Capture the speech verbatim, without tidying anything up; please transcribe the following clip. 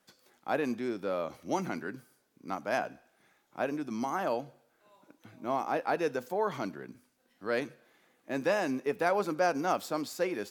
I didn't do the one hundred, not bad. I didn't do the mile. No, I, I did the four hundred, right? And then, if that wasn't bad enough, some sadist